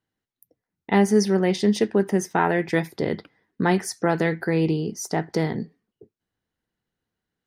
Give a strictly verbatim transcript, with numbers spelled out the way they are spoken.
As his relationship with his father drifted, Mike's brother Grady stepped in.